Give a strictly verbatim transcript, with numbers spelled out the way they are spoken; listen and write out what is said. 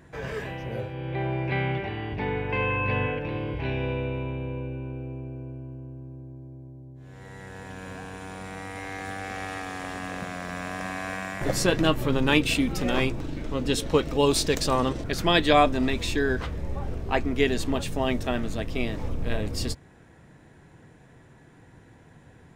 We're setting up for the night shoot tonight. We'll just put glow sticks on them. It's my job to make sure I can get as much flying time as I can. Uh, it's just